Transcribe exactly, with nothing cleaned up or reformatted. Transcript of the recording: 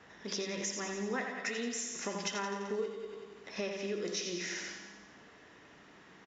Okay, next one. What dreams from childhood have you achieved?